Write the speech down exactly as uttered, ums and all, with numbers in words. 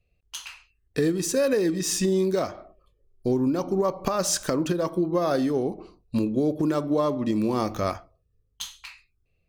Ebiseera ebisinga olunaku lwa Paasika lutera kubaayo mu Gwokuna gwa buli mwaka.